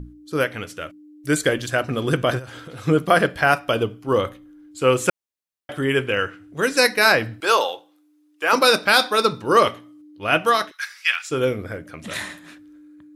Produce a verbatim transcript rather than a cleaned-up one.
So that kind of stuff. This guy just happened to live by the, live by a path by the brook. So created there. Where's that guy? Bill. Down by the path by the brook. Ladbrock? Yeah, so then it comes out.